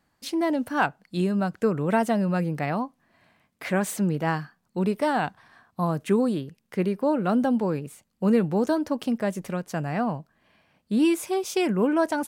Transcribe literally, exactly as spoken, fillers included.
신나는 팝, 이 음악도 로라장 음악인가요? 그렇습니다. 우리가 어, 조이 그리고 런던 보이즈, 오늘 모던 토킹까지 들었잖아요. 이 셋이 롤러장